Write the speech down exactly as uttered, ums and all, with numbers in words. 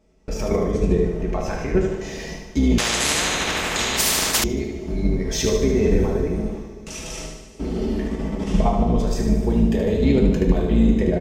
Salvavión de, de pasajeros y, y se opere de Madrid. Vamos a hacer un puente aéreo entre Madrid y Tel Aviv.